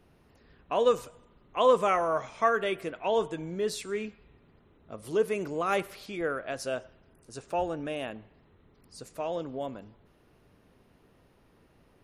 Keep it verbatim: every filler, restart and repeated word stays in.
All of, all of our heartache and all of the misery of living life here as a, as a fallen man, as a fallen woman,